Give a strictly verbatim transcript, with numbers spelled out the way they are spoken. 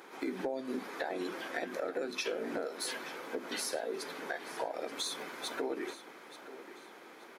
He born in Time and other journals, publicized McCallum's stories.